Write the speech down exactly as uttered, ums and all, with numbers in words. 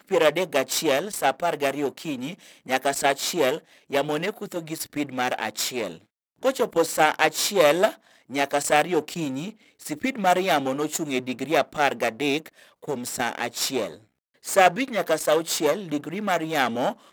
piero adek gachiel saa apar gariyo okinyi nyaka saa achiel yamone kutho gi speed mar achiel. Kochopo saa achiel nyaka saa ariyo okinyi, speed mar yamo nochung' e digri apar gadek kuom saa achiel. Saa abich nyaka saa auchiel digri mar yamo